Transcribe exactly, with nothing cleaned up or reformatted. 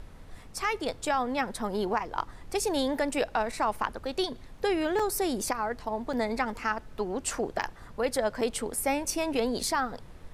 差一点就要酿成意外了。提醒您，根据儿少法的规定，对于六岁以下儿童不能让他独处的，违者可以处三千元以上